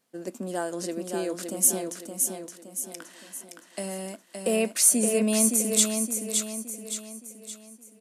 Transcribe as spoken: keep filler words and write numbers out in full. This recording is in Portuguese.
da comunidade L G B T ou pertencente, pertencente, pertencente, uh, é precisamente